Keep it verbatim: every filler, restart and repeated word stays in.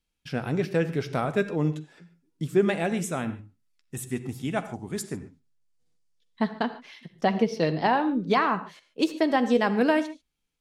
schon eine Angestellte gestartet und ich will mal ehrlich sein, es wird nicht jeder Prokuristin. Dankeschön. Ähm, ja, ich bin Daniela Müller. Ich